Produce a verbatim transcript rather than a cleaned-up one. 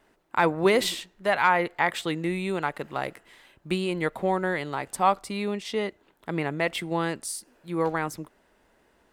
I wish that I actually knew you and I could like be in your corner and like talk to you and shit. I mean, I met you once. You were around some